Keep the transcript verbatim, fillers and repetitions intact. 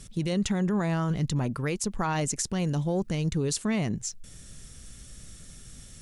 He then turned around and, to my great surprise, explained the whole thing to his friends.